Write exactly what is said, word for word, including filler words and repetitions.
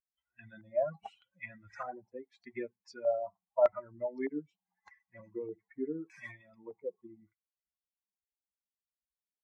and then the amps, and the time it takes to get uh, five hundred milliliters. And we'll go to the computer and look at the